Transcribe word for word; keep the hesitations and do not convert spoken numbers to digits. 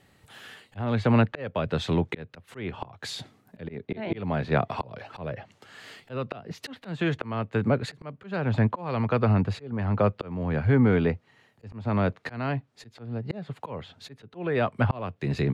Hän oli semmoinen teepaita, jossa luki, että free hugs, eli Hei. ilmaisia haloja, haleja. Ja tota, sitten jostain syystä mä ajattelin, että mä, sit mä pysähdyn sen kohdalla, mä katson häntä silmiä, hän katsoi muuhun ja hymyili. Sitten mä sanoin, että can I? Sitten se oli silleen, että yes of course. Sitten se tuli ja me halattiin siinä